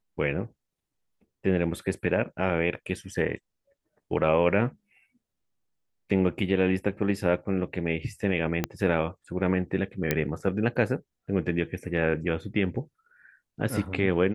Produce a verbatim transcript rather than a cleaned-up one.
Bueno, tendremos que esperar a ver qué sucede. Por ahora, tengo aquí ya la lista actualizada con lo que me dijiste. Megamente será seguramente la que me veré más tarde en la casa. Tengo entendido que esta ya lleva su tiempo. Así Ajá. que bueno.